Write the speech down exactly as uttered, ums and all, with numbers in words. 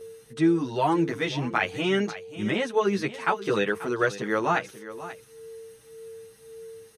do long division by hand, you may as well use a calculator for the rest of your life.